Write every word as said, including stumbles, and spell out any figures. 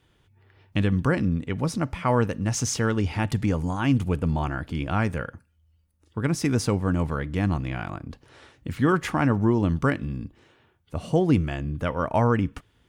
And in Britain, it wasn't a power that necessarily had to be aligned with the monarchy either. We're going to see this over and over again on the island. If you're trying to rule in Britain, the holy men that were already